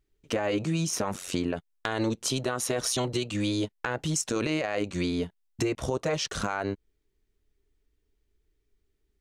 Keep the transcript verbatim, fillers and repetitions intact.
K aiguille sans fil, un outil d'insertion d'aiguille, un pistolet à aiguille, des protège-crânes.